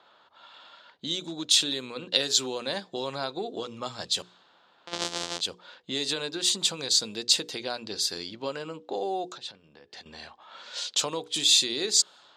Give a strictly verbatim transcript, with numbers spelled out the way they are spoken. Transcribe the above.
이구구칠님은 에즈원의 원하고 원망하죠. 예전에도 신청했었는데 채택이 안 됐어요. 이번에는 꼭 하셨는데 됐네요. 전옥주 씨